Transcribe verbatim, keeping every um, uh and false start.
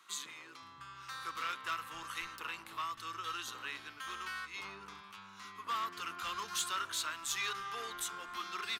Ziel, gebruik daarvoor geen drinkwater, er is regen genoeg hier. Water kan ook sterk zijn, zie een boot op een rivier.